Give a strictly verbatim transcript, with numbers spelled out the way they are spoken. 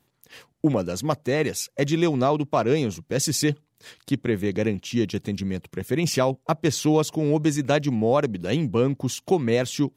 Uma das matérias é de Leonaldo Paranhos, do P S C, que prevê garantia de atendimento preferencial a pessoas com obesidade mórbida em bancos, comércio